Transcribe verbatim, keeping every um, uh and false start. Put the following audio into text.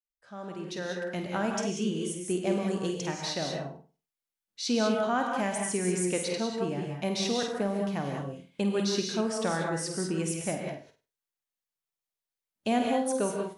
Comedy Jerk and I T V's The Emily Atack Show. She on podcast series Sketchtopia and short film Kelly, in which she co-starred with Scroobius Pip. Ann Holtz go